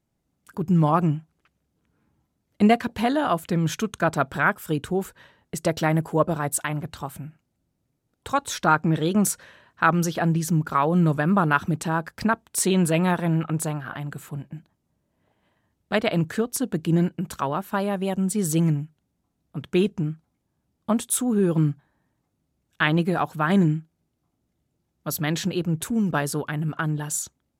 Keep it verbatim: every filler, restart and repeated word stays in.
Guten Morgen. In der Kapelle auf dem Stuttgarter Pragfriedhof ist der kleine Chor bereits eingetroffen. Trotz starken Regens haben sich an diesem grauen Novembernachmittag knapp zehn Sängerinnen und Sänger eingefunden. Bei der in Kürze beginnenden Trauerfeier werden sie singen und beten und zuhören, einige auch weinen, was Menschen eben tun bei so einem Anlass.